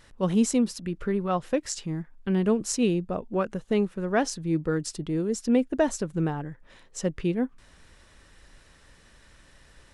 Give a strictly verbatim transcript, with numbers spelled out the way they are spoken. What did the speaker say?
Well, he seems to be pretty well fixed here, and I don't see but what the thing for the rest of you birds to do is to make the best of the matter," said Peter.